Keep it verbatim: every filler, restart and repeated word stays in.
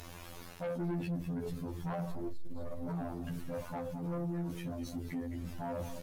Population political parties were allowed for half a million chance of gaining power.